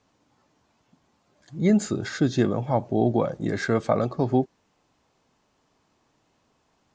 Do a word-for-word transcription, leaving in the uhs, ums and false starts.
因此世界文化博物馆也是法兰克福